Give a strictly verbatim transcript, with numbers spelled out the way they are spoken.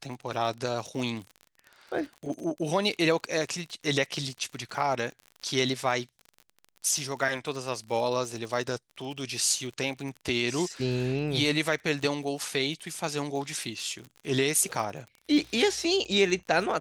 temporada ruim. O, o, o Rony, ele é, é aquele, ele é aquele tipo de cara que ele vai se jogar em todas as bolas, ele vai dar tudo de si o tempo inteiro. Sim. E ele vai perder um gol feito e fazer um gol difícil. Ele é esse cara. E, e assim, e ele tá numa